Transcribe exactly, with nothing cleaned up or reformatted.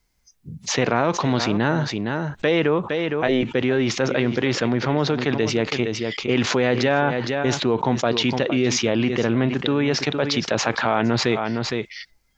cerrado como si nada, si nada. Pero, pero hay periodistas, hay un periodista muy famoso que él decía que, decía que él fue allá, fue allá estuvo con Pachita y decía literalmente tú veías que Pachita sacaba, no sé, no sé,